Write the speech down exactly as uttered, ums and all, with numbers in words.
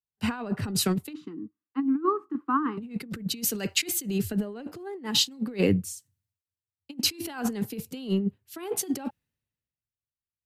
Power comes from fission, and rules define who can produce electricity for the local and national grids. In two thousand fifteen, France adopted